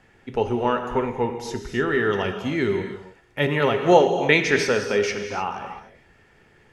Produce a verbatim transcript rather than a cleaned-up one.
people who aren't quote unquote superior like you, and you're like, well, nature says they should die.